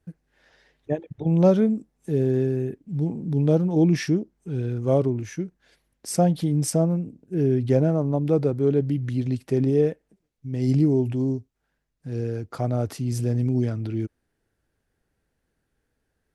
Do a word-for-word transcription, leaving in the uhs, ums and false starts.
Yani bunların e, bu, bunların oluşu, e, varoluşu sanki insanın e, genel anlamda da böyle bir birlikteliğe meyli olduğu e, kanaati, izlenimi uyandırıyor.